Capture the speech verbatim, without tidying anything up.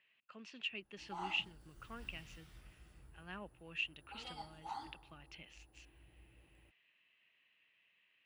Concentrate the solution of maconic acid, allow a portion to crystallize and apply tests.